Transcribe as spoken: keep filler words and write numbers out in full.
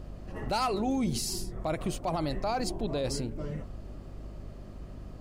dar luz para que os parlamentares pudessem